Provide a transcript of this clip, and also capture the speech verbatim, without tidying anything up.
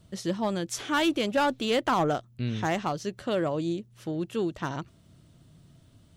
的时候呢，差一点就要跌倒了，嗯，还好是克柔伊扶住他。